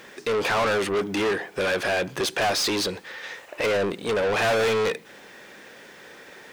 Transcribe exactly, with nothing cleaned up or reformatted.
encounters with deer that I've had this past season. And, you know, having